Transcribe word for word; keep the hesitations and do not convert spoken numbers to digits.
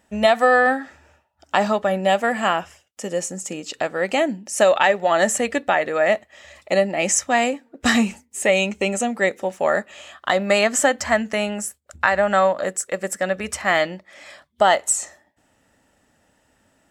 never, I hope I never have to distance teach ever again. So I want to say goodbye to it in a nice way by saying things I'm grateful for. I may have said ten things. I don't know it's if it's going to be ten, but